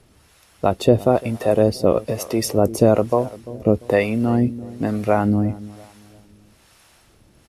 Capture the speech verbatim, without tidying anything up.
La ĉefa intereso estis la cerbo, proteinoj, membranoj.